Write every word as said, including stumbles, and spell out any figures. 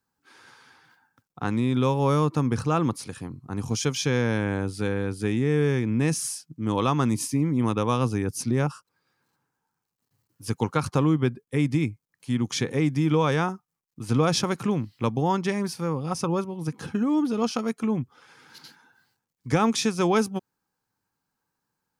אני לא רואה אותם בכלל מצליחים. אני חושב שזה זה יהיה נס מעולם הניסים, אם הדבר הזה יצליח. זה כל כך תלוי ב-איי די. כאילו כש-איי די לא היה, זה לא היה שווה כלום. לברון ג'יימס וראסל ווסטברוק זה כלום, זה לא שווה כלום. גם כשזה ווסטברוק,